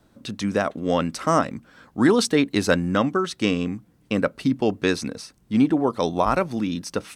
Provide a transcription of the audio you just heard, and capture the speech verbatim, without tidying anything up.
to do that one time. Real estate is a numbers game and a people business. You need to work a lot of leads to